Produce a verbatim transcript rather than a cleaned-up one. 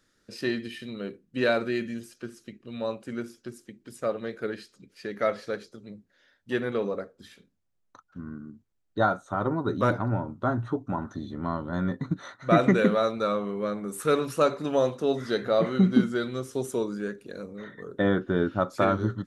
Şey düşünme. Bir yerde yediğin spesifik bir mantıyla spesifik bir sarmayı karıştır, şey karşılaştırma. Genel olarak düşün. Hmm. Ya sarma da iyi Ben ama ben çok mantıcıyım abi. Hani ben de ben de abi ben de. Sarımsaklı mantı olacak abi. Bir de üzerine sos olacak yani. Böyle evet evet, hatta hafif şeyli. bir